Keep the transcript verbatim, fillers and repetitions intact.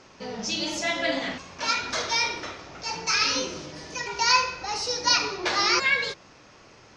ஜீவி start பண்ணுங்க.